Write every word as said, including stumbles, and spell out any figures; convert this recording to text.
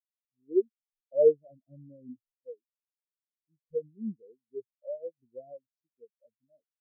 Luke, as an unknown face, he commingled with all the wild secrets of night.